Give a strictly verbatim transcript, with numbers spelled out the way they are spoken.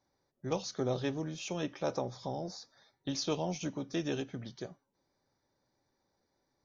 Lorsque la Révolution éclate en France, il se range du côté des républicains.